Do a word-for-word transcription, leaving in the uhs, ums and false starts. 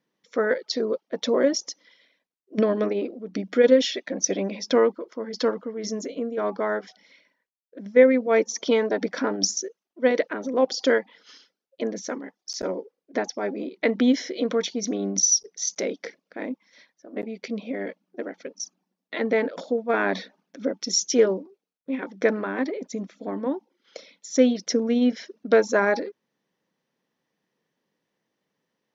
for to a tourist normally would be British, considering historical for historical reasons in the Algarve. Very white skin that becomes red as a lobster in the summer. So that's why we, and beef in Portuguese means steak, okay? So maybe you can hear the reference. And then roubar, the verb to steal, we have gamar, it's informal. Sair, to leave. Bazar,